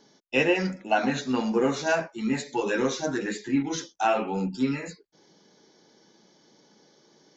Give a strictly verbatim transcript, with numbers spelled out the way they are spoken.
Eren la més nombrosa i més poderosa de les tribus algonquines.